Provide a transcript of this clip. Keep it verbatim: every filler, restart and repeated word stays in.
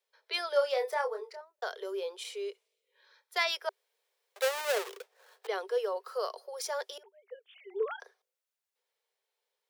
并留言在文章的留言区。在一个灯位里，两个游客互相依偎着取暖。